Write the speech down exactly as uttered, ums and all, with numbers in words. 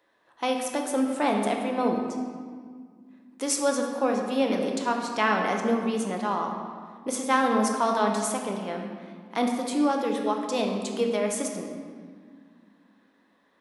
I expect some friends every moment." This was of course vehemently talked down as no reason at all. Missus Allen was called on to second him, and the two others walked in to give their assistance.